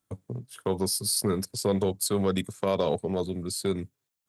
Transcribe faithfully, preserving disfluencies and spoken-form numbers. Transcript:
Ich glaube, das ist 'ne interessante Option, weil die Gefahr da auch immer so 'n bisschen